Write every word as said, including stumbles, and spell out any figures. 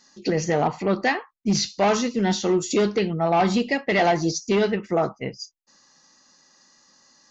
vehicles de la flota disposi d'una solució tecnològica per a la gestió de flotes.